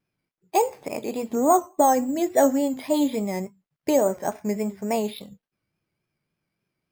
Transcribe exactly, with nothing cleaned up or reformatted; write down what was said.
Instead, it is locked by misorientation and bills of misinformation.